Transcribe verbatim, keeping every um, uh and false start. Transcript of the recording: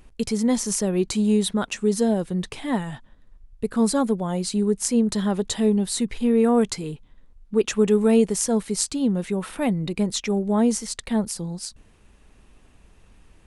it is necessary to use much reserve and care, because otherwise you would seem to have a tone of superiority, which would array the self-esteem of your friend against your wisest counsels.